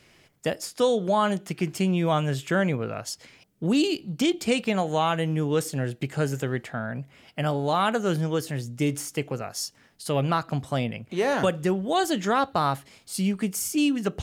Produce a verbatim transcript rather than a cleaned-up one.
that still wanted to continue on this journey with us. We did take in a lot of new listeners because of the return, and a lot of those new listeners did stick with us. So I'm not complaining. Yeah. But there was a drop-off, so you could see the